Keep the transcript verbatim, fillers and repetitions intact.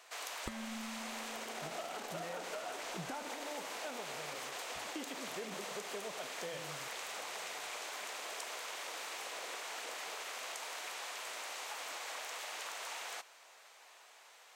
誰も全部取ってもらって、